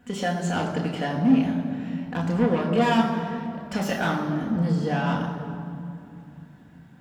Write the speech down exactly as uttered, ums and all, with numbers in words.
Det känner sig alltid bekväm med. Att våga ta sig an nya